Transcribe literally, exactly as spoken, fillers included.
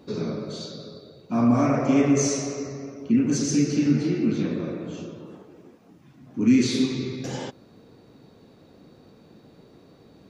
Amar aqueles que nunca se sentiram dignos de amá-los. Por isso,